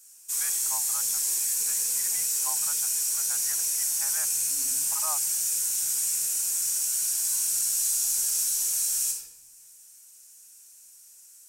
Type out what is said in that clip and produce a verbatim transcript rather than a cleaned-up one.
beş kaldıraç atış, yüzde yirmi iki kaldıraç atış. Mesela diyelim bin T L para atış.